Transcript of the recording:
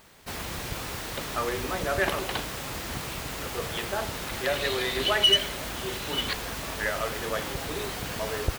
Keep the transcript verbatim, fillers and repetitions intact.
Aurelmai aveva la proprietà e aveva le guaglie sul pulito, aveva le guaglie sul pulito,